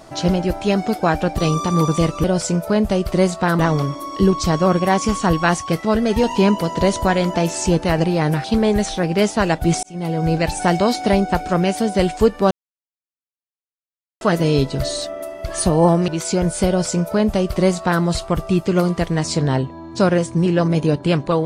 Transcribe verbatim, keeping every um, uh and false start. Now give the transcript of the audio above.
Che medio tiempo cuatro treinta Murder cero cincuenta y tres Bam Aún, luchador gracias al básquetbol medio tiempo tres cuarenta y siete Adriana Jiménez regresa a la piscina La Universal dos treinta Promesas del fútbol fue de ellos. Suomi Visión cero cincuenta y tres Vamos por título internacional, Torres Nilo medio tiempo